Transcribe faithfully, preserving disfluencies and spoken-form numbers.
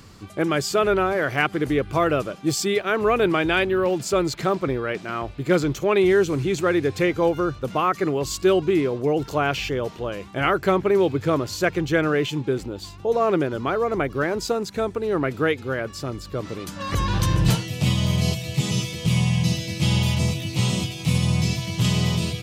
And my son and I are happy to be a part of it. You see, I'm running my nine-year-old son's company right now because in twenty years when he's ready to take over, the Bakken will still be a world-class shale play. And our company will become a second-generation business. Hold on a minute, am I running my grandson's company or my great-grandson's company?